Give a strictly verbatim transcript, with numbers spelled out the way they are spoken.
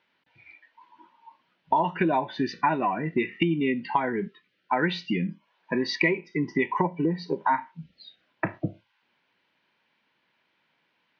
Archelaus' ally, the Athenian tyrant Aristion, had escaped into the Acropolis of Athens.